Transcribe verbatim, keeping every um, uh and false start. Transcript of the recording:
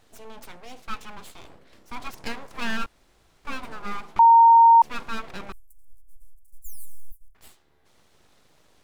you need to refresh your machine. So just unswap, swap them over, swap them, and